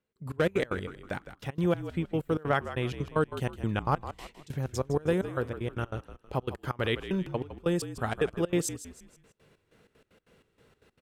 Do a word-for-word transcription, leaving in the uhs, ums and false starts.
gray area with that. Can you ask people for their vaccination card? Can you not? It depends on where they are. Are they in a public accommodation, public place, private place?